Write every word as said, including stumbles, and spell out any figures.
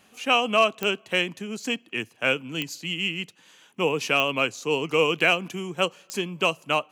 shall not attain to sit its heavenly seat, nor shall my soul go down to hell. Sin doth not